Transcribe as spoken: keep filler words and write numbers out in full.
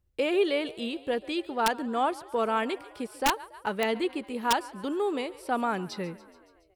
एहि लेल ई प्रतीकवाद नॉर्स पौराणिक खिस्सा आ वैदिक इतिहास दुनूमे समान छै।